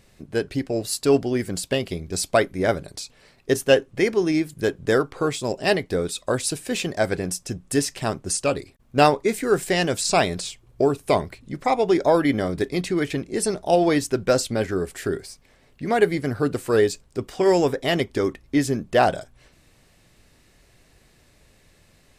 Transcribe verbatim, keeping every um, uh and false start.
that people still believe in spanking despite the evidence. It's that they believe that their personal anecdotes are sufficient evidence to discount the study. Now, if you're a fan of science, or thunk, you probably already know that intuition isn't always the best measure of truth. You might have even heard the phrase, the plural of anecdote isn't data.